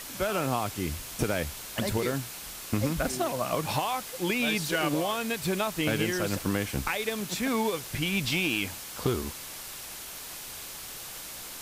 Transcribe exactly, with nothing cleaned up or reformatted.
Bet on hockey today on Thank Twitter. Mm-hmm. That's not allowed. Hawk leads nice job, one to nothing. I Here's inside information. Item two of P G. Clue.